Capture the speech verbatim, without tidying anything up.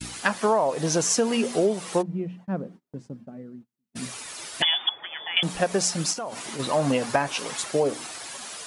After all, it is a silly, old, fogyish habit, this of diary keeping. And Pepys himself was only a bachelor spoiler.